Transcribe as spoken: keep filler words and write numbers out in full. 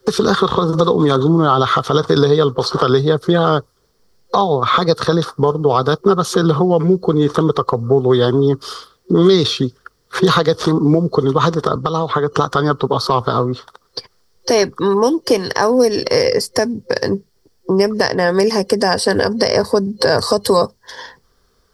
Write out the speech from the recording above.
في الاخر خالص بداوا يعزموني على حفلات اللي هي البسيطه اللي هي فيها اه حاجه تخالف برضو عاداتنا، بس اللي هو ممكن يتم تقبله يعني. ماشي. في حاجات ممكن الواحد يتقبلها وحاجات لا تانية بتبقى صعبة قوي. طيب ممكن أول ستيب نبدأ نعملها كده عشان أبدأ أخد خطوة